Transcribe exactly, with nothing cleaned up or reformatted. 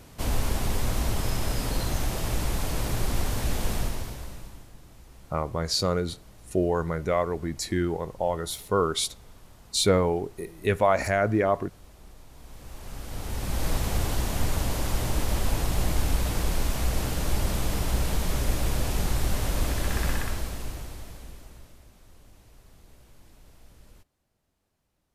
Uh, my son is four, my daughter will be two on August first. So if I had the opportunity,